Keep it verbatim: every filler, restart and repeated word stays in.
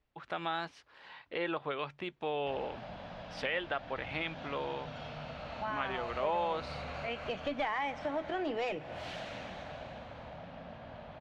gusta más eh, los juegos tipo Zelda, por ejemplo, Mario Wow, pero Bros. es que es que ya eso es otro nivel.